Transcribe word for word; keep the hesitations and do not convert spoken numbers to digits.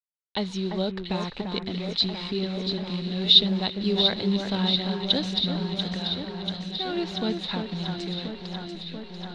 As you look back at the energy field and the emotion that you were inside of just moments ago, notice what's happening to it.